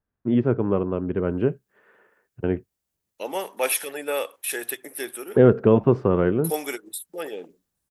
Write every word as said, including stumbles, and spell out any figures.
İyi takımlarından biri bence. Yani Ama başkanıyla şey teknik direktörü evet Galatasaraylı. kongre üyesi falan yani.